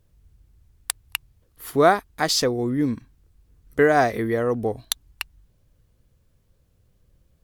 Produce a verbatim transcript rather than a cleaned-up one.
Fua ahyɛ wɔ wim bere a awia robɔ.